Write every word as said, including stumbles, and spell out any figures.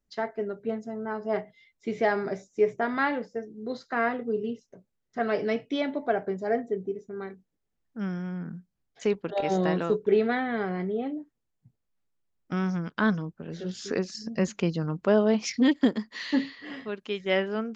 ya que no piensa en nada, o sea, si, se, si está mal, usted busca algo y listo. O sea, no hay, no hay tiempo para pensar en sentirse mal. Mm, sí, porque Como está lo... su prima Daniela. Uh-huh. Ah, no, pero eso es, es, es que yo no puedo, ¿eh? Porque ya son